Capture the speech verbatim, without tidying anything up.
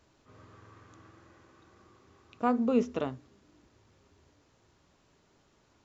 как быстро